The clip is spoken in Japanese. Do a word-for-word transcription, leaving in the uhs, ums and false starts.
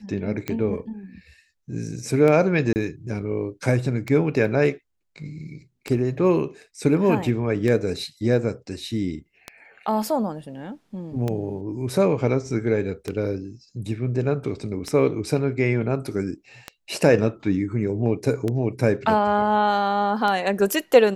っていうのがあるけど、それはある面であの会社の業務ではないけれど、それもはい。自分は嫌だし、嫌だったし、ああ、そうなんですね。うんうん。もう、憂さを晴らすぐらいだったら、自分でなんとかその憂さを、憂さの原因をなんとかしたいなというふうに思うタ、思うタイプだったから。ああ、はい。あ、愚痴ってる